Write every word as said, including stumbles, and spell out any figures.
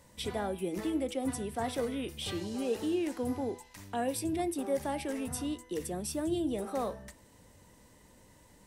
是到原定的专辑发售日十一月一日公布，而新专辑的发售日期也将相应延后。